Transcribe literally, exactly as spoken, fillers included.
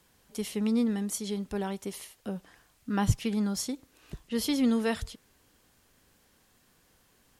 féminine, même si j'ai une polarité euh, masculine aussi. Je suis une ouverture.